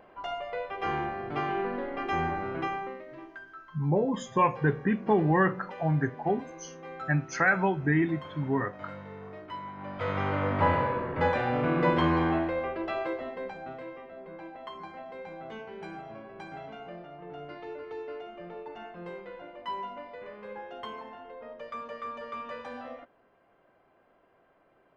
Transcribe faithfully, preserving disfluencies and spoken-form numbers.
Most of the people work on the coast and travel daily to work.